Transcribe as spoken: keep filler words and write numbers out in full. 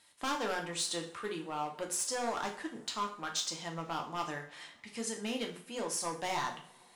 Father understood pretty well, but still I couldn't talk much to him about Mother because it made him feel so bad.